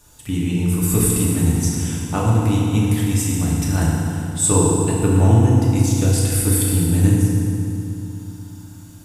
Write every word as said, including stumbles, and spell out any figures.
be reading for fifteen minutes. I want to be increasing my time. So at the moment it's just fifteen minutes.